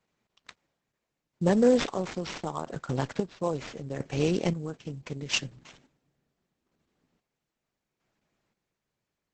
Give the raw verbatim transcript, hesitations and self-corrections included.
Members also sought a collective voice in their pay and working conditions.